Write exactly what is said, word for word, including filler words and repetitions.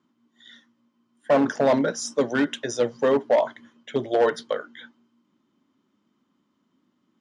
From Columbus, the route is a road walk to Lordsburg.